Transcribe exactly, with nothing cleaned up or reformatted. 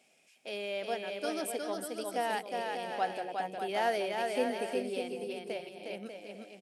Eh, bueno, eh, todo, bueno, se, todo complica, se complica eh, en cuanto a la cantidad de, de gente que viene, ¿viste? Es, es,